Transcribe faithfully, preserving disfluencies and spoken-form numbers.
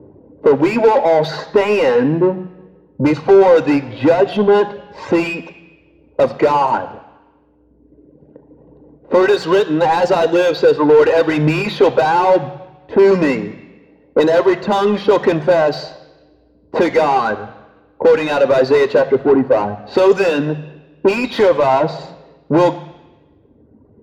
For we will all stand before the judgment seat of God. For it is written, as I live, says the Lord, every knee shall bow to me, and every tongue shall confess to God. Quoting out of Isaiah chapter forty-five. So then, each of us will